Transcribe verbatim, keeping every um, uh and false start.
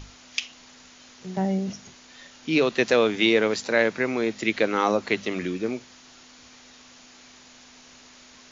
Да, есть. И от этого веера выстраивая прямые три канала к этим людям,